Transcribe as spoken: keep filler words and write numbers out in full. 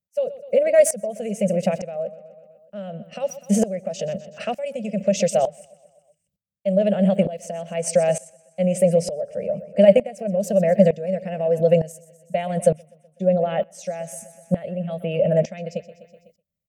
So in regards to both of these things that we've talked about, um, how this is a weird question. How far do you think you can push yourself and live an unhealthy lifestyle, high stress, and these things will still work for you? Because I think that's what most of Americans are doing. They're kind of always living this balance of doing a lot, stress, not eating healthy, and then they're trying to take